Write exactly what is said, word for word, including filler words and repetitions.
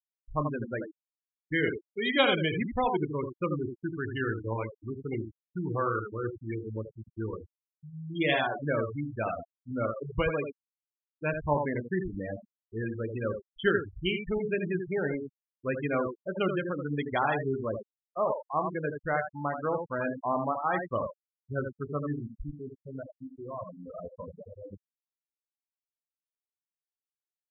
comes in like, dude, so you gotta admit, he probably devotes some of his superhero knowledge listening to her, where she is and what she's doing. Yeah, no, he does. No, but like, that's called being a creepy, man. Is like, you know, sure, he tunes in his hearing, like, you know, that's no different than the guy who's like, oh, I'm gonna track my girlfriend on my iPhone. Because for some reason, people turn that feature on their iPhone.